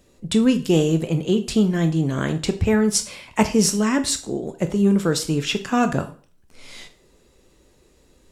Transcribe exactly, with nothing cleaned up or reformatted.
Dewey gave in eighteen ninety-nine to parents at his lab school at the University of Chicago.